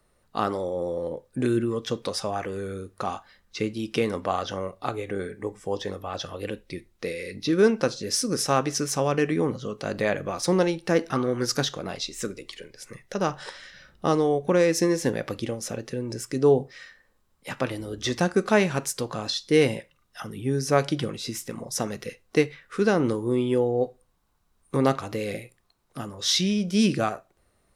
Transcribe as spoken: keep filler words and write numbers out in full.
あの、ルールをちょっと触るか、ジェーディーケー のバージョン上げる、ログフォージェー のバージョン上げるって言って、自分たちですぐサービス触れるような状態であれば、そんなにあの難しくはないし、すぐできるんですね。ただ、あの、これ エスエヌエス でもやっぱ議論されてるんですけど、やっぱりあの、受託開発とかして、あの、ユーザー企業にシステムを収めて、で、普段の運用の中で、あの、シーディー が